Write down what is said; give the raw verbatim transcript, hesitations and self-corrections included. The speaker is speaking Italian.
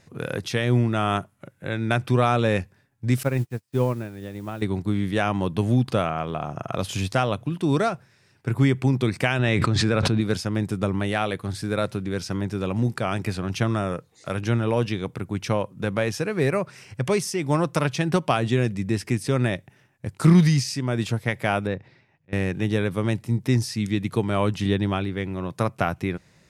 eh, c'è una eh, naturale differenziazione negli animali con cui viviamo dovuta alla, alla società, alla cultura, per cui appunto il cane è considerato diversamente dal maiale, è considerato diversamente dalla mucca, anche se non c'è una ragione logica per cui ciò debba essere vero, e poi seguono trecento pagine di descrizione crudissima di ciò che accade eh, negli allevamenti intensivi e di come oggi gli animali vengono trattati